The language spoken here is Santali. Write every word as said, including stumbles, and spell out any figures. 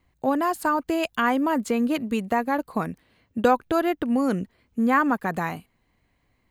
ᱚᱱᱟ ᱥᱟᱣᱛᱮ ᱟᱭᱢᱟ ᱡᱮᱜᱮᱫ ᱵᱤᱨᱫᱟᱹᱜᱟᱲ ᱠᱷᱚᱱ ᱰᱚᱠᱴᱚᱨᱮᱴ ᱢᱟᱹᱱ ᱧᱟᱢ ᱟᱠᱟᱫᱟᱭ ᱾